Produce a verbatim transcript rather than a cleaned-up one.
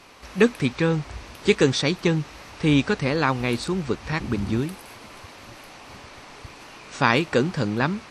Đất thì trơn, chỉ cần sải chân thì có thể lao ngay xuống vực thác bên dưới. Phải cẩn thận lắm,